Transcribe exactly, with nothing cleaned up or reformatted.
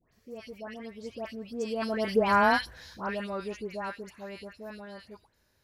في برنامج ريكاب مدير اليوم الأربعاء على موجات إذاعة الحياة إف إم واحد